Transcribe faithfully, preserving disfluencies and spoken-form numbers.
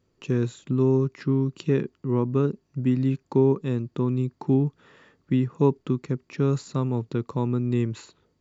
as Loh Choo Kiat Robert Billy Koh and Tony Khoo we hope to capture some of the common names